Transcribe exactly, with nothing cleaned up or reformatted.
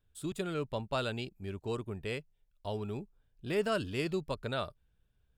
సూచనలు పంపాలని మీరు కోరుకుంటే 'అవును' లేదా 'లేదు' పక్కన